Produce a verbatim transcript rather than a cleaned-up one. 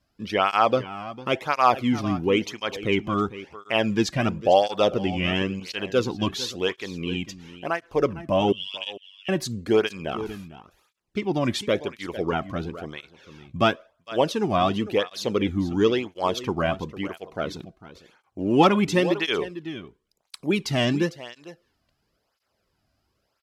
job. I cut off usually way too much paper, and this kind of balled up at the ends, and it doesn't look slick and neat, and I put a bow, and it's good enough. People don't expect a beautiful wrap present from me, but once in a while you get somebody who really wants to wrap a beautiful present. What do we tend to do? We tend